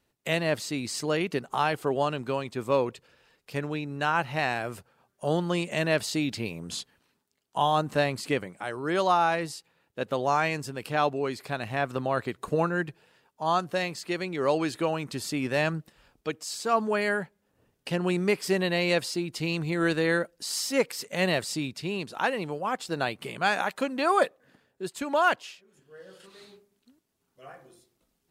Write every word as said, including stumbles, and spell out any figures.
N F C slate, and I, for one, am going to vote. Can we not have only N F C teams on Thanksgiving? I realize that the Lions and the Cowboys kind of have the market cornered on Thanksgiving. You're always going to see them. But somewhere, can we mix in an A F C team here or there? Six N F C teams. I didn't even watch the night game. I, I couldn't do it. It was too much. It was rare for me, but I was